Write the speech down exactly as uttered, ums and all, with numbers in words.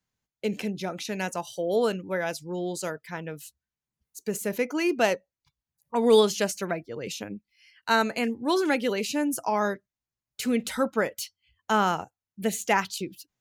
in conjunction as a whole, and whereas rules are kind of specifically, but a rule is just a regulation. Um, and rules and regulations are to interpret uh, the statute